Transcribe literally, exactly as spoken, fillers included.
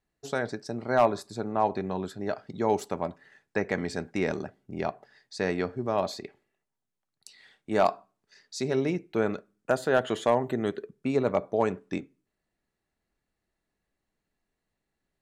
usein sitten sen realistisen, nautinnollisen ja joustavan tekemisen tielle, ja se ei ole hyvä asia. Ja siihen liittyen tässä jaksossa onkin nyt piilevä pointti